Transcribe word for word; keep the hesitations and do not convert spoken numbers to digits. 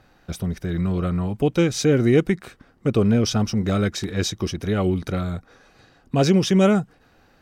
στο νυχτερινό ουρανό. Οπότε, share the epic με το νέο Samsung Galaxy ες είκοσι τρία Ultra. Μαζί μου σήμερα